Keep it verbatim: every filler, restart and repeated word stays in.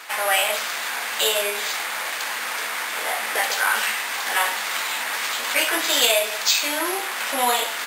microwave is, that, that's wrong, I don't know. The frequency is two point